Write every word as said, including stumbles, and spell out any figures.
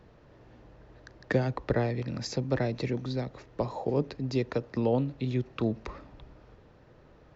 как правильно собрать рюкзак в поход декатлон ютуб